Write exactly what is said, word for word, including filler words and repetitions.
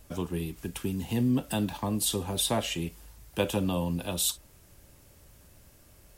rivalry between him and Hanzo Hasashi, better known as